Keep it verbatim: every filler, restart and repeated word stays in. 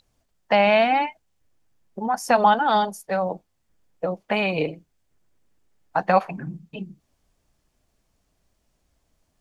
até uma semana antes de eu, de eu ter ele, até o fim.